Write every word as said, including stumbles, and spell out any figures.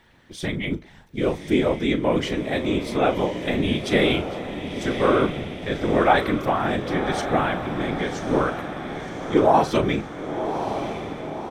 Singing, you'll feel the emotion at each level and each age. Superb is the word I can find to describe Dominguez's work. You'll also meet